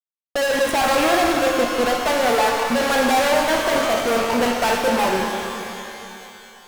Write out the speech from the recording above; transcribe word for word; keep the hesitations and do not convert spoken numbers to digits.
Pero el desarrollo de la infraestructura española demandaba una actualización del parque móvil.